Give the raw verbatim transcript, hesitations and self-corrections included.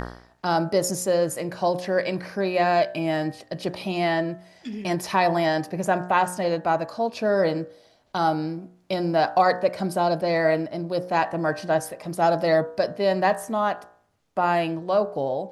um, businesses and culture in Korea and Japan mm-hmm. and Thailand, because I'm fascinated by the culture and um, in the art that comes out of there, and, and with that, the merchandise that comes out of there. But then that's not buying local.